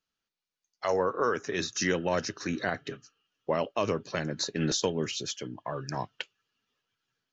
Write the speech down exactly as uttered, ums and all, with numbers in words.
Our Earth is geologically active, while other planets in the Solar System are not.